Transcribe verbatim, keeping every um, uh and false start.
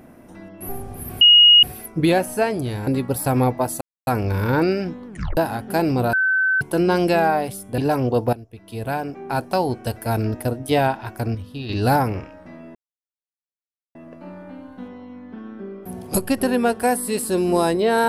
Biasanya bersama pasangan kita akan merasa tenang guys, hilang beban pikiran atau tekan kerja akan hilang. Oke, terima kasih semuanya.